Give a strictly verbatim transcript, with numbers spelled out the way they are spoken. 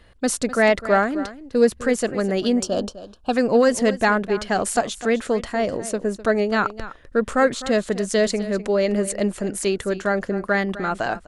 Mister Gradgrind, who was present when they entered, having always heard Bounderby tell such dreadful tales of his bringing up, reproached her for deserting her boy in his infancy to a drunken grandmother.